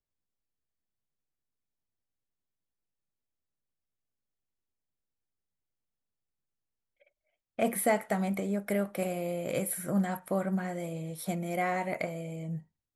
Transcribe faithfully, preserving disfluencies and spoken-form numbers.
Exactamente, yo creo que es una forma de generar, eh,